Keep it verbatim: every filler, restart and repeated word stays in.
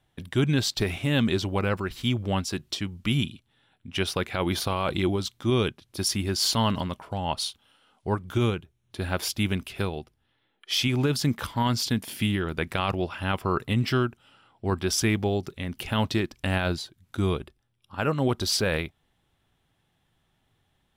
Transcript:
Goodness to him is whatever he wants it to be, just like how we saw it was good to see his son on the cross, or good to have Stephen killed. She lives in constant fear that God will have her injured or disabled and count it as good. I don't know what to say.